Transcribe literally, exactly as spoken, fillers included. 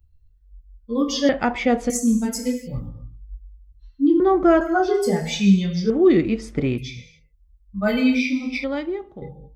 Лучше общаться с ним по телефону. Немного отложите общение вживую и встречи. Болеющему человеку